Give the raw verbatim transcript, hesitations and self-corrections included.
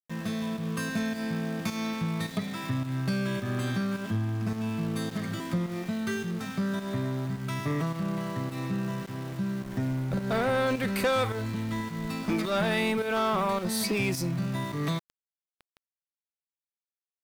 Undercover and blame it on the season.